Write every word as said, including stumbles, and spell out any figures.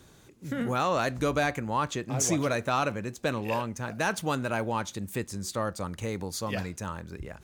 Well, I'd go back and watch it and I'd see what it. I thought of it. It's been a yeah. long time. That's one that I watched in fits and starts on cable so yeah. many times that, yeah.